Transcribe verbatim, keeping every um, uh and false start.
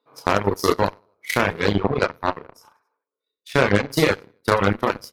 财不自断，善人永远发不了财。劝人戒赌，教人赚钱，